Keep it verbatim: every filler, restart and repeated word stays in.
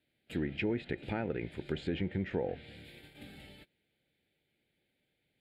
to joystick piloting for precision control.